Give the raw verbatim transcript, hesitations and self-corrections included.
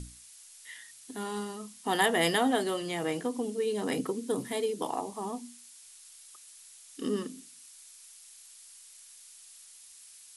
Ờ, hồi nãy bạn nói là gần nhà bạn có công viên và bạn cũng thường hay đi bộ hả? Ừm.